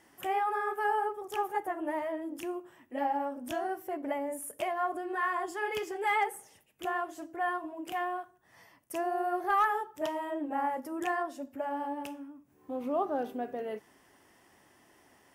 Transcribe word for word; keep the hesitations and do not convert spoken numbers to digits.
Créer un vœu pour toi fraternel, douleur de faiblesse, erreur de ma jolie jeunesse. Je pleure, je pleure, mon cœur te rappelle ma douleur, je pleure. Bonjour, je m'appelle Elle.